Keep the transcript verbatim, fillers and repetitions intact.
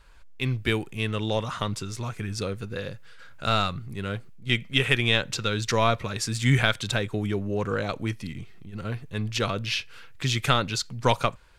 inbuilt in a lot of hunters like it is over there. Um, you know, you, you're heading out to those dry places. You have to take all your water out with you, you know, and judge, because you can't just rock up